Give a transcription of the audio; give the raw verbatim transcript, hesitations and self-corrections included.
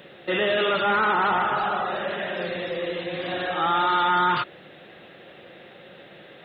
للغاية